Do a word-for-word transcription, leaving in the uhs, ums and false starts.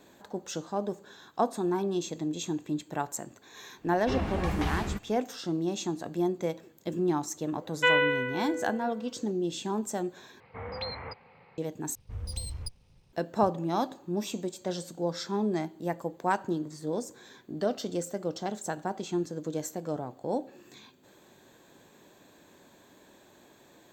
przychodów o co najmniej siedemdziesiąt pięć procent. Należy porównać pierwszy miesiąc objęty wnioskiem o to zwolnienie z analogicznym miesiącem dziewiętnastego. Podmiot musi być też zgłoszony jako płatnik w Z U S do trzydziestego czerwca dwa tysiące dwudziestego roku.